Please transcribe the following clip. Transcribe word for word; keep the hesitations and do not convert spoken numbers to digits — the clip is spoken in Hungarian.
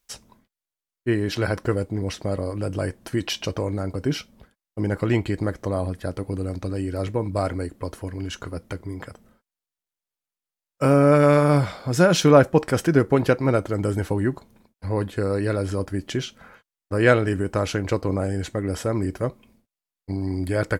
és lehet követni most már a Ledlight Twitch csatornánkat is, aminek a linkét megtalálhatjátok odalent a leírásban, bármelyik platformon is követtek minket. Az első live podcast időpontját menetrendezni fogjuk, hogy jelezze a Twitch is. A jelenlévő társaim csatornáján is meg lesz említve. Gyertek